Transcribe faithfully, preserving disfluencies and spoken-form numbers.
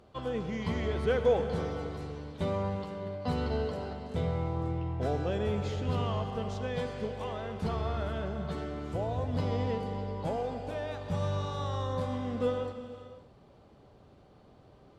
Here goes. Oh, wenn ich schlaf, dann schläfst du ein Teil von mir und der andere.